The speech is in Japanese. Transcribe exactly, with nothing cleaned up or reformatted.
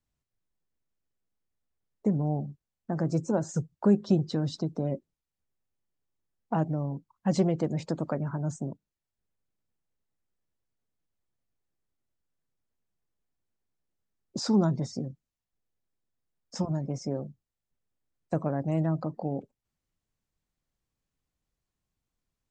でも、なんか実はすっごい緊張してて、あの、初めての人とかに話すの。そうなんですよ。そうなんですよ。だからね、なんかこ